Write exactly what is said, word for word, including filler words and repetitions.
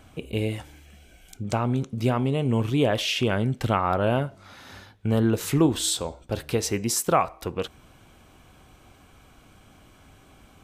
e diamine non riesci a entrare nel flusso perché sei distratto. Per...